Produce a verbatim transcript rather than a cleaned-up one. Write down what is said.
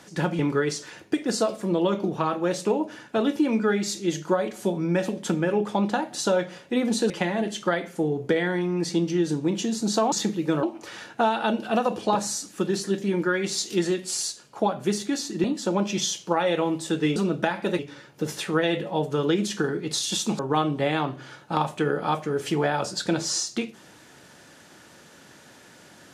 Lithium grease. Pick this up from the local hardware store. Uh, lithium grease is great for metal to metal contact, so it even says can, it's great for bearings, hinges and winches and so on. Simply gonna uh, and another plus for this lithium grease is it's quite viscous. So once you spray it onto the on the back of the, the thread of the lead screw, it's just not going to run down after after a few hours. It's going to stick.